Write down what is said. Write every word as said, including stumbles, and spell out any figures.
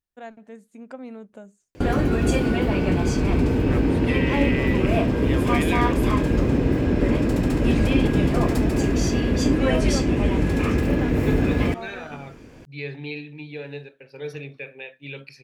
durante cinco minutos. 그런 물체들을 발견하시면 이십팔 구구에 사사사구 일일일로 즉시 신고해 주시기 ba랍니다. diez mil millones de personas en internet y lo que se